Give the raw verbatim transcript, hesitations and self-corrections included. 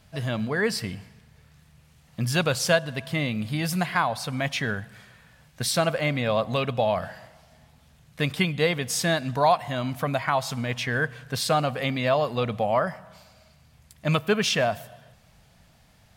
to him, "Where is he?" And Ziba said to the king, "He is in the house of Machir, the son of Amiel, at Lo-debar." Then King David sent and brought him from the house of Machir, the son of Amiel, at Lo-debar. And Mephibosheth